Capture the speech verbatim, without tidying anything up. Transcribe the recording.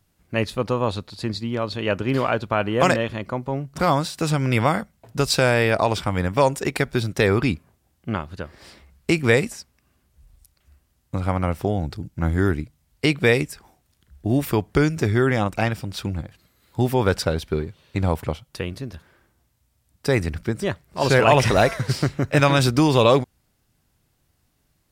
Nee, wat was het? Sinds die hadden ze ja, drie nul uit op H D M, oh, nee. negen en Kampong. Trouwens, dat is helemaal niet waar dat zij alles gaan winnen. Want ik heb dus een theorie. Nou, vertel. Ik weet, dan gaan we naar de volgende toe, naar Hurley. Ik weet hoeveel punten Hurley aan het einde van het seizoen heeft. Hoeveel wedstrijden speel je in de hoofdklasse? tweeëntwintig. tweeëntwintig punten. Ja, alles gelijk. Alles gelijk. En dan is het doelsaldo ook